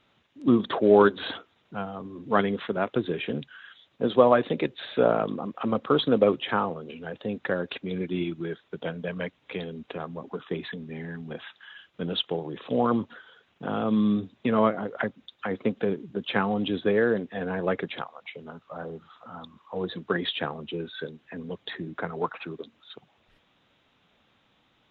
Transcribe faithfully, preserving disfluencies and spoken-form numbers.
move towards um, running for that position. As well, I think it's, um, I'm, I'm a person about challenge, and I think our community with the pandemic and um, what we're facing there and with municipal reform, um, you know, I, I, I think that the challenge is there, and, and I like a challenge, and I've, I've um, always embraced challenges and, and look to kind of work through them. So.